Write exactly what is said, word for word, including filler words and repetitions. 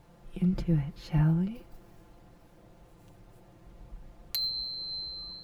into it, shall we?